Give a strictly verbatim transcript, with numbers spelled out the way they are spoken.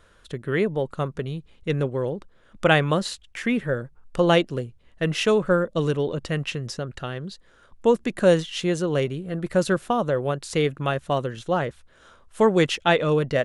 agreeable company in the world, but I must treat her politely and show her a little attention sometimes, both because she is a lady and because her father once saved my father's life, for which I owe a debt